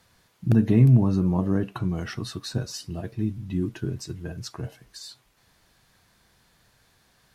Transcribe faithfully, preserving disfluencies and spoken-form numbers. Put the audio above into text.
The game was a moderate commercial success, likely due to its advanced graphics.